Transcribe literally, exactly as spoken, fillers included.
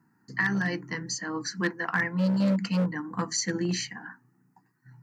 allied themselves with the Armenian Kingdom of Cilicia.